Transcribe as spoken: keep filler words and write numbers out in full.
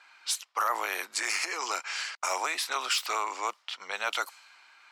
правое дело, а выяснилось, что вот меня так